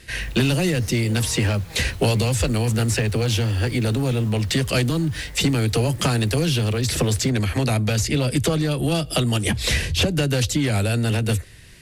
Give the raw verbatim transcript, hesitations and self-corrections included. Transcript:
للغاية نفسها. وأضاف أن وفدا سيتوجه إلى دول البلطيق أيضا، فيما يتوقع أن يتوجه الرئيس الفلسطيني محمود عباس إلى إيطاليا وألمانيا. شدد شتي على أن الهدف